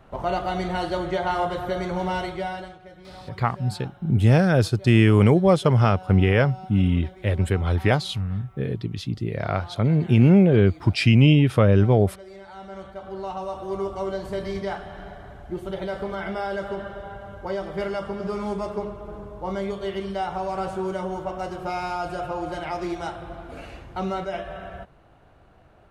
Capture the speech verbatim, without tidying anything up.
وخلق منها زوجها وبث منهما رجالا كثيرا. Carmen selv. Ja, altså det er jo en opera, som har premiere i atten femoghalvfjerds. Mm. Det vil sige, det er sådan inden Puccini for alvor. يصلح لكم أعمالكم ويغفر لكم ذنوبكم ومن يطع الله ورسوله فقد فاز فوزا عظيما. أما بعد